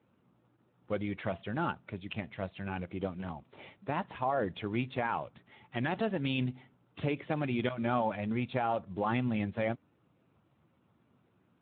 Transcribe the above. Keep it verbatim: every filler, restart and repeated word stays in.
whether you trust or not, because you can't trust or not if you don't know. That's hard to reach out. And that doesn't mean take somebody you don't know and reach out blindly and say,